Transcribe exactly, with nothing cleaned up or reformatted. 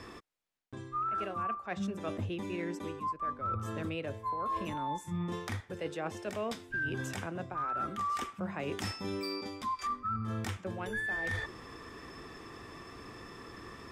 I get a lot of questions about the hay feeders we use with our goats. They're made of four panels with adjustable feet on the bottom for height. The one side